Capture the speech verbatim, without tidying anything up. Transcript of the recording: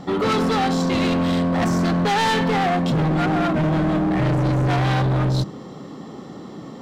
گذاشتی دست برگرد کنارم.